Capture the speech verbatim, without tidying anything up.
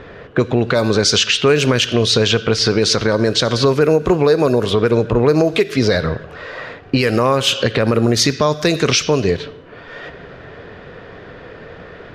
que colocamos essas questões, mas que não seja para saber se realmente já resolveram o problema ou não resolveram o problema ou o que é que fizeram. E a nós, a Câmara Municipal, tem que responder.